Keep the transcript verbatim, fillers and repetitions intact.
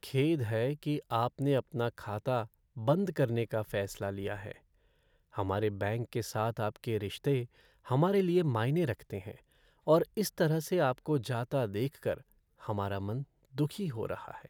खेद है कि आपने अपना खाता बंद करने का फैसला लिया है। हमारे बैंक के साथ आपके रिश्ते हमारे लिए मायने रखते हैं और इस तरह से आपको जाता देख कर हमारा मन दुखी हो रहा है।